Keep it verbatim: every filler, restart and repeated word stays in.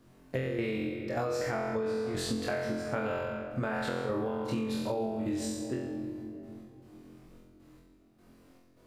A Dallas Cowboys Houston Texans kind of matchup where one team's always